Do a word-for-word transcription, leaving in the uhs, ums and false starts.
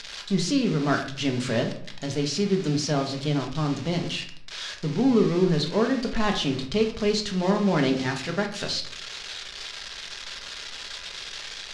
"You see," remarked Jimfred, as they seated themselves again upon the bench, "the Boolooroo has ordered the patching to take place tomorrow morning after breakfast."